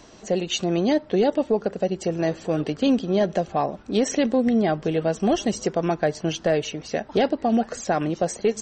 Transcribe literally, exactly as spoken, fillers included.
Лично меня, то я бы в благотворительные фонды деньги не отдавала. Если бы у меня были возможности помогать нуждающимся, я бы помог сам непосредственно.